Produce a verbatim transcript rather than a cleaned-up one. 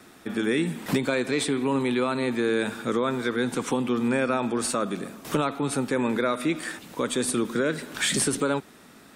de lei, din care treisprezece virgulă unu milioane de RON reprezintă fonduri nerambursabile. Până acum suntem în grafic cu aceste lucrări și să sperăm